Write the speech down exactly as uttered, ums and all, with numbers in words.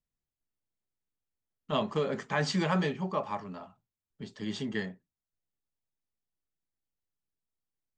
어, 그, 그 단식을 하면 효과 바로 나. 그것이 되게 신기해.